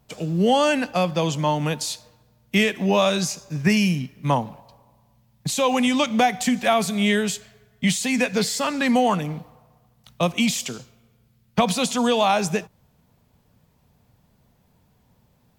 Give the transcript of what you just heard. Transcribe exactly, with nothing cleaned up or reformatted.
one of those moments, it was the moment. So when you look back two thousand years, you see that the Sunday morning of Easter helps us to realize that